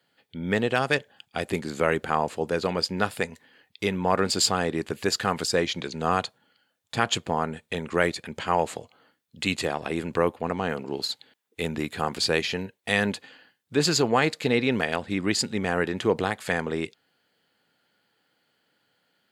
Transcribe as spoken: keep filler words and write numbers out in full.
minute of it, I think is very powerful. There's almost nothing in modern society that this conversation does not touch upon in great and powerful detail. I even broke one of my own rules in the conversation. And this is a white Canadian male. He recently married into a black family.